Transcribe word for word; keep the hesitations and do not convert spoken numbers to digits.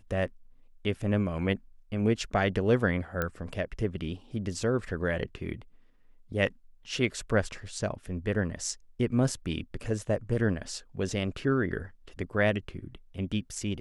that if in a moment in which by delivering her from captivity he deserved her gratitude, yet she expressed herself in bitterness, it must be because that bitterness was anterior to the gratitude and deep-seated.